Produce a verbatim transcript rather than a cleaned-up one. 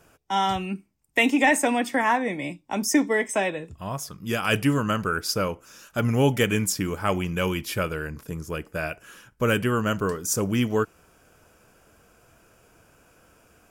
Um, thank you guys so much for having me. I'm super excited. Awesome. Yeah, I do remember. So, I mean, we'll get into how we know each other and things like that. But I do remember, so we worked